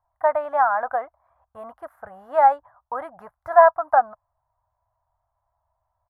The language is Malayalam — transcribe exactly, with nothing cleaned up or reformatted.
കടയിലെ ആളുകൾ എനിക്ക് ഫ്രീയായി ഒരു ഗിഫ്റ്റ് റാപ്പും തന്നു.